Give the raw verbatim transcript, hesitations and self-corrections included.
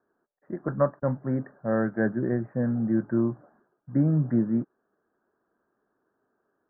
She could not complete her graduation due to being busy